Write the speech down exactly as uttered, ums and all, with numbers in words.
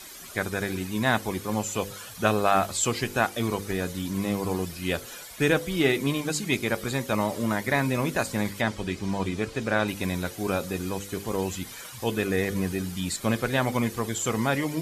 Cardarelli di Napoli, promosso dalla Società Europea di Neurologia. Terapie mini-invasive che rappresentano una grande novità sia nel campo dei tumori vertebrali che nella cura dell'osteoporosi o delle ernie del disco. Ne parliamo con il professor Mario Mucci,